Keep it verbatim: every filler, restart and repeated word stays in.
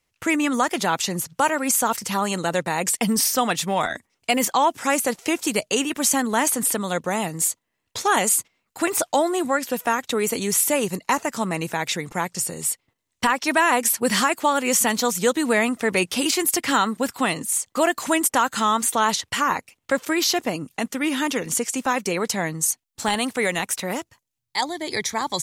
premium luggage options, buttery soft Italian leather bags, and so much more. And is all priced at fifty to eighty percent less than similar brands. Plus, Quince only works with factories that use safe and ethical manufacturing practices. Pack your bags with high-quality essentials you'll be wearing for vacations to come with Quince. Go to quince.com slash pack for free shipping and three sixty-five day returns. Planning for your next trip? Elevate your travel